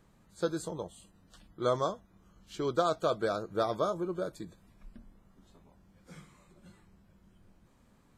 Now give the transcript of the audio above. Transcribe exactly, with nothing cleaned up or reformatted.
sa descendance. Lama, sheoda'ata ve'avar velo be'atid.